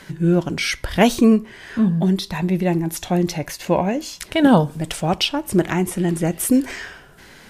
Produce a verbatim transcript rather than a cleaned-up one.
hören sprechen. Mhm. Und da haben wir wieder einen ganz tollen Text für euch. Genau. Mit Wortschatz, mit einzelnen Sätzen.